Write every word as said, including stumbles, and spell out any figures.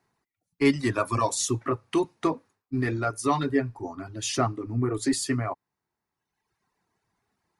Egli lavorò soprattutto nella zona di Ancona, lasciando numerosissime opere.